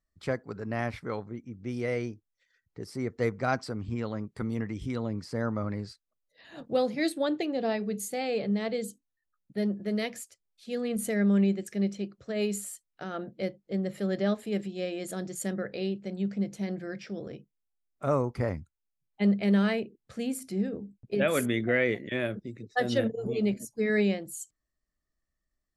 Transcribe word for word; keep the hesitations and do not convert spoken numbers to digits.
check with the Nashville V A to see if they've got some healing, community healing ceremonies. Well, here's one thing that I would say, and that is the, the next healing ceremony that's going to take place um, at, in the Philadelphia V A is on December eighth, and you can attend virtually. Oh, okay. And and I, please do. It's that would be great. Yeah. If you could send such a moving experience.